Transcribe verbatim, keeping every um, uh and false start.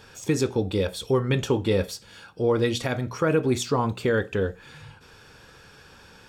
physical gifts or mental gifts, or they just have incredibly strong character.